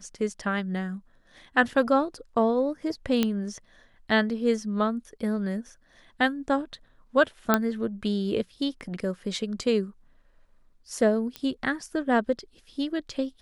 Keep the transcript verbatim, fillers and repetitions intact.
past his time now, and forgot all his pains and his month's illness, and thought what fun it would be if he could go fishing too. So he asked the rabbit if he would take